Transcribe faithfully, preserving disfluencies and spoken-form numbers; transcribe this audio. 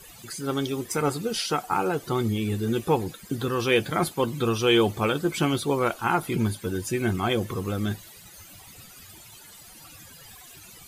Akcyza będzie coraz wyższa, ale to nie jedyny powód. Drożeje transport, drożeją palety przemysłowe, a firmy spedycyjne mają problemy